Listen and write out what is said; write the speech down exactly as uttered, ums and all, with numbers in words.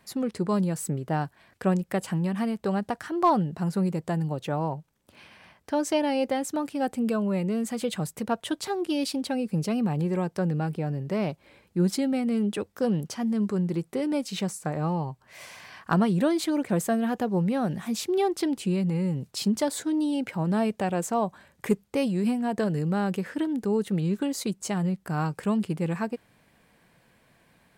스물두 번이었습니다. 그러니까 작년 한 해 동안 딱 한 번 방송이 됐다는 거죠. 턴세라의 댄스 몽키 같은 경우에는 사실 저스트팝 초창기에 신청이 굉장히 많이 들어왔던 음악이었는데 요즘에는 조금 찾는 분들이 뜸해지셨어요. 아마 이런 식으로 결산을 하다 보면 한 십 년쯤 뒤에는 진짜 순위 변화에 따라서 그때 유행하던 음악의 흐름도 좀 읽을 수 있지 않을까 그런 기대를 하게